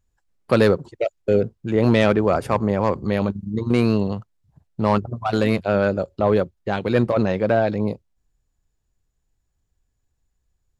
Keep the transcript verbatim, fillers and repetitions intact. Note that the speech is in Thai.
ก็เลยแบบคิดว่าเออเลี้ยงแมวดีกว่าชอบแมวเพราะแมวมันนิ่งๆนอนทั้งวันอะไรเงี้ยเออเราเราอยากอยากไปเล่นตอนไหนก็ได้อะไรเงี้ย